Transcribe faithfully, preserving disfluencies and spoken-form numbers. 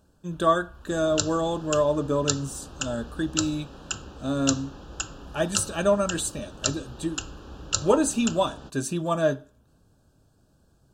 dark uh, world where all the buildings are creepy. Um, I just I don't understand. I do. What does he want? Does he want to